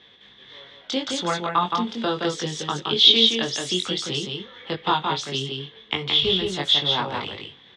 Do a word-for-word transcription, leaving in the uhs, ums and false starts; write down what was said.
Dick's work often focuses on issues of secrecy, hypocrisy, and human sexuality.